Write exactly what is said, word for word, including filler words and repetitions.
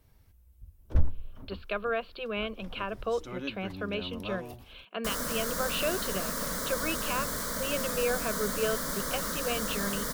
Discover S D WAN and catapult your transformation journey. And that's the end of our show today. To recap, Lee and Amir have revealed the S D WAN journey